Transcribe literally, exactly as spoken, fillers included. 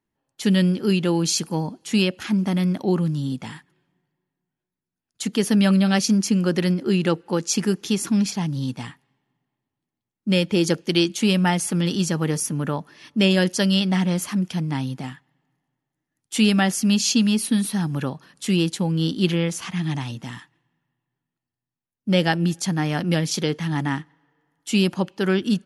주는 의로우시고 주의 판단은 옳으니이다. 주께서 명령하신 증거들은 의롭고 지극히 성실하니이다. 내 대적들이 주의 말씀을 잊어버렸으므로 내 열정이 나를 삼켰나이다. 주의 말씀이 심히 순수하므로 주의 종이 이를 사랑하나이다. 내가 미천하여 멸시를 당하나 주의 법도를 잊지